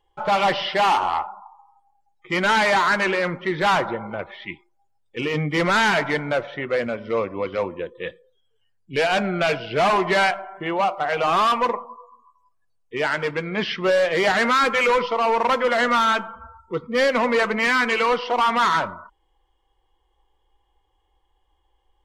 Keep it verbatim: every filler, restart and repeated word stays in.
تغشاها كناية عن الامتزاج النفسي، الاندماج النفسي بين الزوج وزوجته، لأن الزوجة في واقع الأمر يعني بالنسبة هي عماد الأسرة والرجل عماد، واثنين هم يبنيان الأسرة معا.